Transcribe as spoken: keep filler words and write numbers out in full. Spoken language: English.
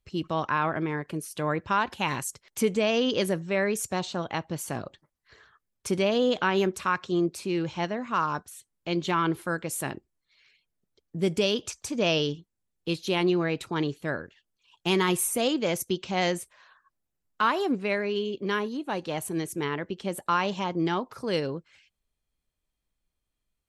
People, Our American Story podcast. Today is a very special episode. Today, I am talking to Heather Hobbs and John Ferguson. The date today is January twenty-third. And I say this because I am very naive, I guess, in this matter, because I had no clue